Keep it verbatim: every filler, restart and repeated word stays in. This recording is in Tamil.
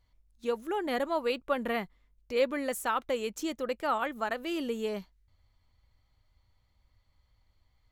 எவ்ளோ நேரமா வெயிட் பண்றேன், டேபிள்ல சாப்பிட்ட எச்சிய துடைக்க ஆள் வரவே இல்லையே.